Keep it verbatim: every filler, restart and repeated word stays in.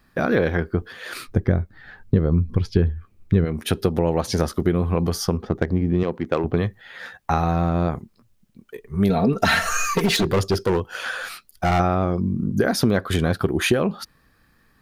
Ja neviem, ako taká, neviem, proste neviem, čo to bolo vlastne za skupinu, lebo som sa tak nikdy neopýtal úplne. A Milan, išli proste spolu. A ja som akože najskôr ušiel